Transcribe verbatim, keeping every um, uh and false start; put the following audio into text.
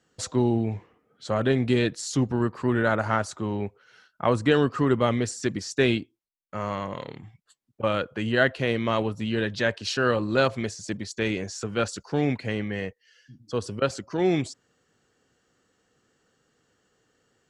school, so I didn't get super recruited out of high school. I was getting recruited by Mississippi State, um, but the year I came out was the year that Jackie Sherrill left Mississippi State and Sylvester Croom came in. So Sylvester Croom's